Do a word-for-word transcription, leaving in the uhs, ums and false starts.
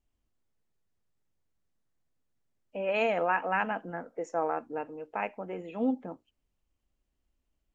É, lá, lá na, na- o pessoal lá, lá do meu pai, quando eles juntam,